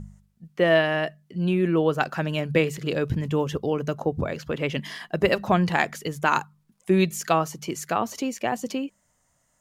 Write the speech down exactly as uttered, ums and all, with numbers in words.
the new laws that are coming in basically open the door to all of the corporate exploitation. A bit of context is that food scarcity, scarcity, scarcity,